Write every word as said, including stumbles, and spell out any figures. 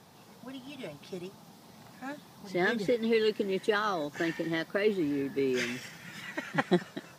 What are you doing, kitty? Huh? See, I'm sitting here looking at y'all thinking how crazy you're being.